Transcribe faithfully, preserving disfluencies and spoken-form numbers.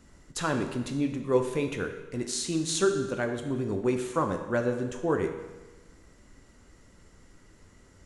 Time it continued to grow fainter, and it seemed certain that I was moving away from it rather than toward it.